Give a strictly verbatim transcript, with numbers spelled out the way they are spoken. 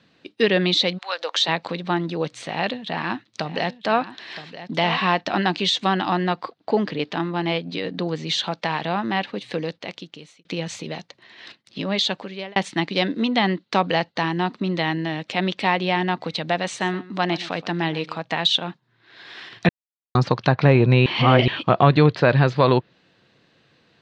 öröm és egy boldogság, hogy van gyógyszer rá, tabletta, de hát annak is van, annak konkrétan van egy dózis határa, mert hogy fölötte kikészíti a szívet. Jó, és akkor ugye lesznek, ugye minden tablettának, minden kemikáliának, hogyha beveszem, van egyfajta mellékhatása. Azt szokták leírni, hogy a gyógyszerhez való